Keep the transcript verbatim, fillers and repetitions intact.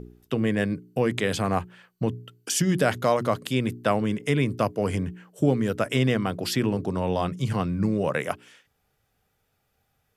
onnistuminen oikea sana, mutta syytä ehkä alkaa kiinnittää omiin elintapoihin huomiota enemmän kuin silloin, kun ollaan ihan nuoria.